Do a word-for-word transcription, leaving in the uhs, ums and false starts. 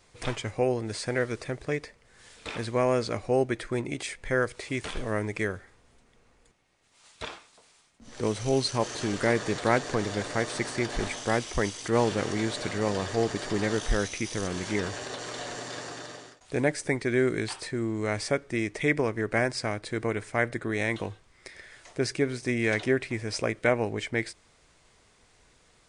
Punch a hole in the center of the template, as well as a hole between each pair of teeth around the gear. Those holes help to guide the brad point of a five sixteenths inch brad point drill that we use to drill a hole between every pair of teeth around the gear. The next thing to do is to uh, set the table of your bandsaw to about a five degree angle. This gives the uh, gear teeth a slight bevel, which makes